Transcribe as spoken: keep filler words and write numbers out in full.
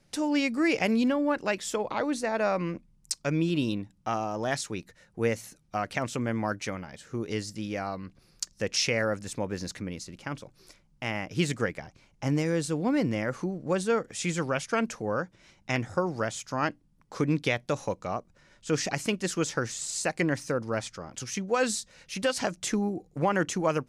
Totally agree. And you know what? Like, so I was at um, a meeting uh, last week with uh, Councilman Mark Jonice, who is the um, the chair of the Small Business Committee in City Council. And he's a great guy. And there is a woman there who was a she's a restaurateur, and her restaurant couldn't get the hookup. So she, I think this was her second or third restaurant. So she was she does have two one or two other